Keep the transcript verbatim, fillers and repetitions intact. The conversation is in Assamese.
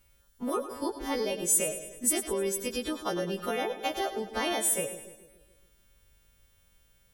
মোৰ খুব ভাল লাগিছে যে পৰিস্থিতিটো সলনি কৰাৰ এটা উপায় আছে।